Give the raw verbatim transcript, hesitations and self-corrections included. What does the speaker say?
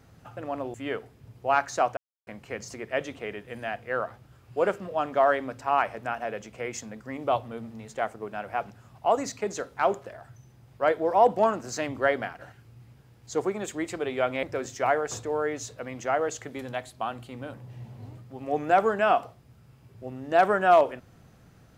than one of the few black South African kids to get educated in that era. What if Wangari Maathai had not had education? The Greenbelt movement in East Africa would not have happened. All these kids are out there, right? We're all born with the same gray matter. So if we can just reach them at a young age, those Jairus stories, I mean, Jairus could be the next Ban Ki-moon. We'll never know. We'll never know.